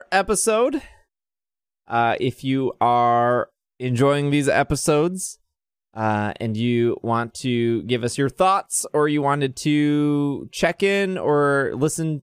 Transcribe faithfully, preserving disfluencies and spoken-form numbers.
episode. Uh, if you are enjoying these episodes uh, and you want to give us your thoughts, or you wanted to check in or listen